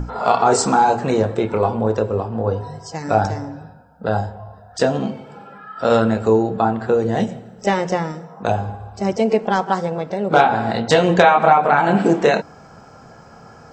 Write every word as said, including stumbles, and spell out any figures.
ai smile cái này bị bật môi từ bật môi và và chẳng này cô ban khơi nhảy cha cha và cha chẳng cái pra pra chẳng mày đấy luôn bà chẳng ca pra pra nó cứ tiện